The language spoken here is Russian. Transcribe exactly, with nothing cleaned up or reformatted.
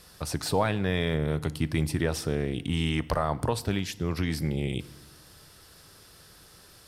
сексуальные какие-то интересы, и про просто личную жизнь.